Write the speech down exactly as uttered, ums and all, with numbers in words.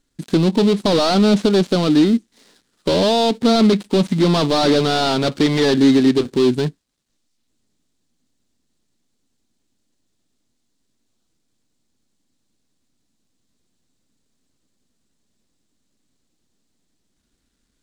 você nunca ouviu falar na seleção ali, só pra meio que conseguir uma vaga na, na Premier League ali depois, né?